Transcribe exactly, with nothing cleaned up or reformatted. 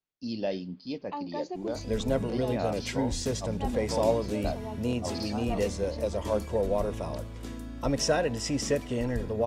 y la inquieta criatura. There's never really been a true system to face all of the needs that we need as a, as a hardcore waterfowler. I'm excited to see Sitka enter the water.